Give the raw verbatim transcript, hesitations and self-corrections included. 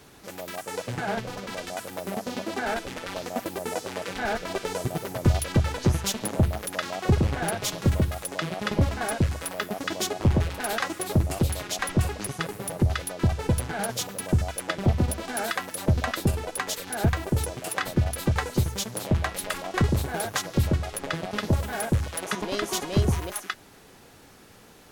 Macy, Macy, Macy.